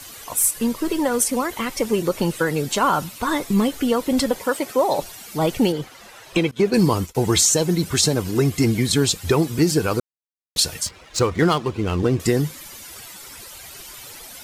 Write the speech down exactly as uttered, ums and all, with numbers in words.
including those who aren't actively looking for a new job, but might be open to the perfect role, like me. In a given month, over seventy percent of LinkedIn users don't visit other sites. So if you're not looking on LinkedIn,